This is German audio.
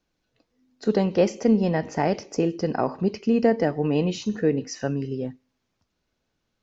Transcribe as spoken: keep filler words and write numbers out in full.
Zu den Gästen jener Zeit zählten auch Mitglieder der rumänischen Königsfamilie.